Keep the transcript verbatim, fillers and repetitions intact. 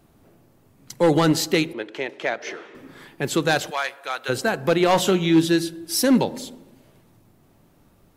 or one statement can't capture. And so that's why God does that. But he also uses symbols.